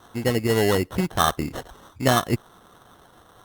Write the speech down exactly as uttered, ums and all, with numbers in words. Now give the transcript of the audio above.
you're going to give away two copies. Now, if